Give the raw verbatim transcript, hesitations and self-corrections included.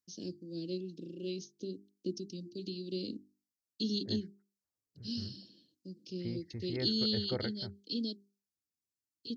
a jugar el resto de tu tiempo libre y... y... Uh-huh. Ok, sí, ok. Sí, sí, es, y, es correcto. Y no, y no, y